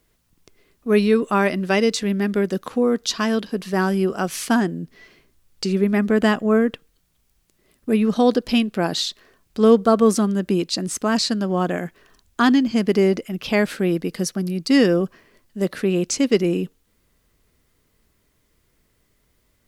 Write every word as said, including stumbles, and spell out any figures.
where you are invited to remember the core childhood value of fun. Do you remember that word? Where you hold a paintbrush, blow bubbles on the beach, and splash in the water, uninhibited and carefree, because when you do, the creativity